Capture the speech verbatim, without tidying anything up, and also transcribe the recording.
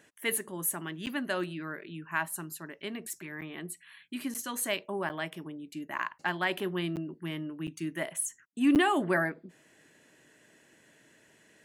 physical with someone, even though you're you have some sort of inexperience, you can still say, oh, I like it when you do that. I like it when when we do this. You know where